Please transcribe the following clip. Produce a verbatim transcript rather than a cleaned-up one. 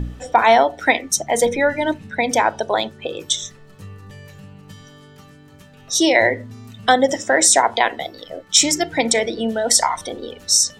File Print, as if you were going to print out the blank page. Here, under the first drop-down menu, choose the printer that you most often use.